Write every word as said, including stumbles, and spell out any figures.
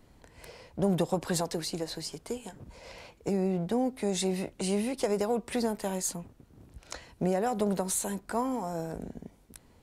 donc de représenter aussi la société. Hein. Et donc j'ai vu, j'ai vu qu'il y avait des rôles plus intéressants. Mais alors, donc dans cinq ans, euh,